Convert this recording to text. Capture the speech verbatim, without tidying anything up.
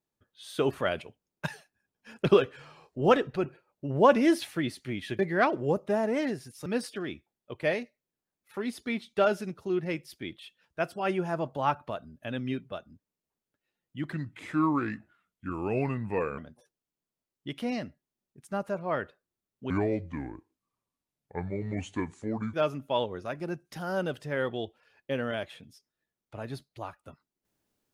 So fragile. They're like, what? It, but what is free speech? To figure out what that is. It's a mystery. Okay. Free speech does include hate speech. That's why you have a block button and a mute button. You can curate your own environment. You can. It's not that hard. We, we all do it. I'm almost at forty thousand followers. I get a ton of terrible interactions, but I just block them.